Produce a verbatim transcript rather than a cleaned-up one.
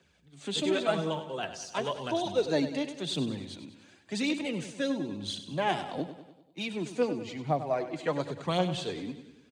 For some reason, a lot less. A I lot thought less that they did for some reason. Because even in films now, even films, you have like, if you have like a crime scene,